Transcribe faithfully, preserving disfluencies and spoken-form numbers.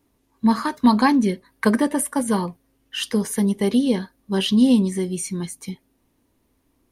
Махатма Ганди когда-то сказал, что санитария важнее независимости.